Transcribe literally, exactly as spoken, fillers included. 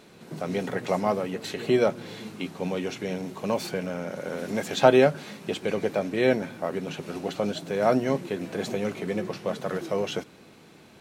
también reclamada y exigida y, como ellos bien conocen, eh, necesaria, y espero que también, habiéndose presupuestado en este año, que entre este año y el que viene pues pueda estar realizado